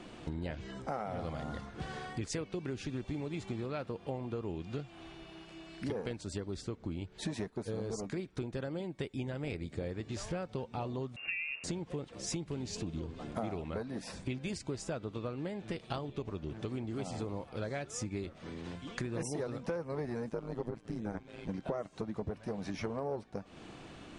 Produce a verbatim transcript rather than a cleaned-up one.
Ah. Il sei ottobre è uscito il primo disco intitolato On the Road, che yeah. penso sia questo qui, sì, sì, è questo eh, scritto interamente in America e registrato allo Symphony, Symphony Studio ah, di Roma. Bellissimo. Il disco è stato totalmente autoprodotto, quindi questi ah. sono ragazzi che credo eh sì, all'interno, vedi, all'interno di copertina, nel quarto di copertina come si diceva una volta,